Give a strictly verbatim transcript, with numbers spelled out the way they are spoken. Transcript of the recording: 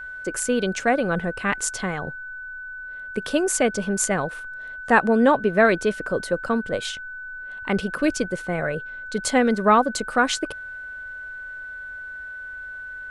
succeed in treading on her cat's tail. The king said to himself, "That will not be very difficult to accomplish," and he quitted the fairy, determined rather to crush the